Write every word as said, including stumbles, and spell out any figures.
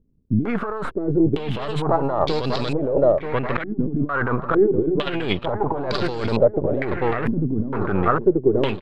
బ్లీఫరోస్పాజంతో బాధపడుతున్న కొంతమందిలో కొంతమంది మారడం కళ్ళు తట్టుకోలేకపోవడం మరియు అలసట కూడా ఉంటుంది అలసట కూడా